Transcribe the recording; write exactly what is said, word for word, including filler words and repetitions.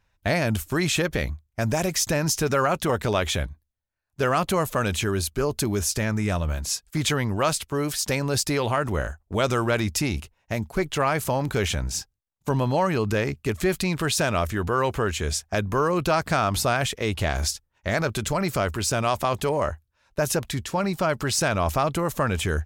And free shipping, and that extends to their outdoor collection. Their outdoor furniture is built to withstand the elements, featuring rust-proof stainless steel hardware, weather-ready teak, and quick-dry foam cushions. For Memorial Day, get fifteen percent off your Burrow purchase at burrow.com slash ACAST and up to twenty-five percent off outdoor. That's up to twenty-five percent off outdoor furniture